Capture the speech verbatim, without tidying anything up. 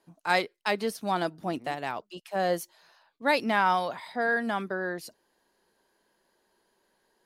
I I just want to point Mhm. that out because right now her numbers